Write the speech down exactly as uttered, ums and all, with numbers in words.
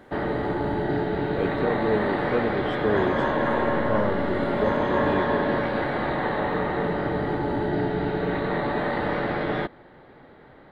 They tell me incredible stories on the wonderful vehicle.